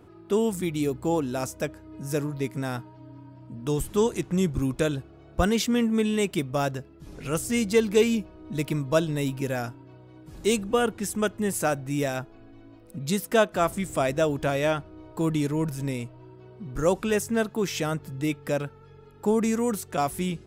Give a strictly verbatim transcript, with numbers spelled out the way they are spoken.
तो वीडियो को लास्ट तक जरूर देखना। दोस्तों, इतनी ब्रूटल पनिशमेंट मिलने के बाद रस्सी जल गई लेकिन बल नहीं गिरा। एक बार किस्मत ने साथ दिया, जिसका काफी फायदा उठाया कोडी रोड्स ने। ब्रॉक लेसनर को शांत देखकर कोडी रोड्स काफी